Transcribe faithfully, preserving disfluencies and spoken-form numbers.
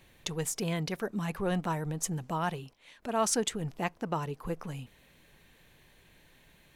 to withstand different microenvironments in the body, but also to infect the body quickly.